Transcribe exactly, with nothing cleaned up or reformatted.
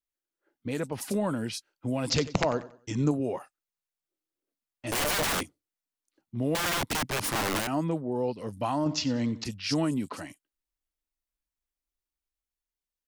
made up of foreigners who want to take part in the war. And more people from around the world are volunteering to join Ukraine.